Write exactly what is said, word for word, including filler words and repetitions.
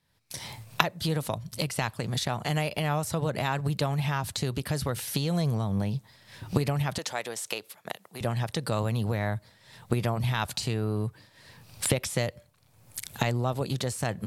Uh, beautiful. Exactly, Michelle. And I, and I also would add, we don't have to, because we're feeling lonely, we don't have to try to escape from it. We don't have to go anywhere. We don't have to fix it. I love what you just said.